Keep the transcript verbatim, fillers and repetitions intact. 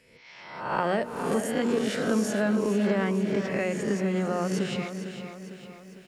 Ale v podstatě už v tom svém povídání teďka, jak jste zmiňovala, co všechno